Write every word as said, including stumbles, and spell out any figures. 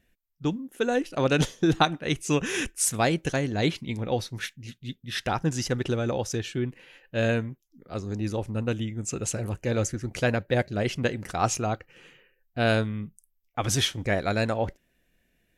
dumm vielleicht, aber dann lagen da echt so zwei, drei Leichen irgendwann aus. Die, die, die stapeln sich ja mittlerweile auch sehr schön. Ähm, also wenn die so aufeinander liegen und so, das sah einfach geil aus, wie so ein kleiner Berg Leichen da im Gras lag. Ähm, aber es ist schon geil. Alleine auch